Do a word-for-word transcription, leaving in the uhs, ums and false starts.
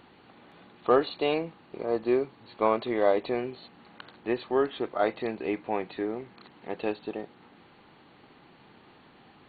First thing you gotta do is go into your iTunes. This works with iTunes eight point two. I tested it.